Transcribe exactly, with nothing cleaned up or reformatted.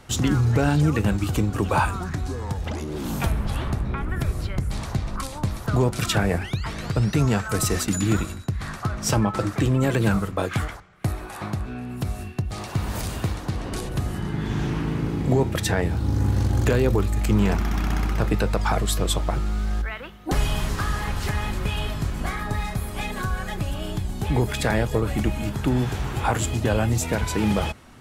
diimbangi dengan bikin perubahan. Gua percaya pentingnya apresiasi diri, sama pentingnya dengan berbagi. Gua percaya gaya boleh kekinian, tapi tetap harus tahu sopan. Gue percaya kalau hidup itu harus dijalani secara seimbang.